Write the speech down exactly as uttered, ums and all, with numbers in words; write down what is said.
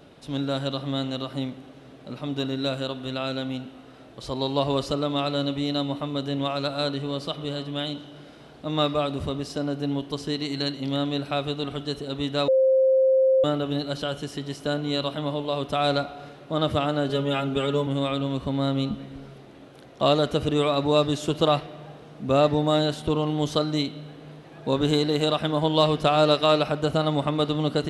بسم الله الرحمن الرحيم. الحمد لله رب العالمين، وصلى الله وسلم على نبينا محمد وعلى آله وصحبه أجمعين. أما بعد، فبالسند المتصل إلى الإمام الحافظ الحجة أبي داود بن الأشعث السجستاني رحمه الله تعالى، ونفعنا جميعا بعلومه وعلومكم آمين. قال: تفريع أبواب السترة، باب ما يستر المصلي. وبه إليه رحمه الله تعالى قال: حدثنا محمد بن كثير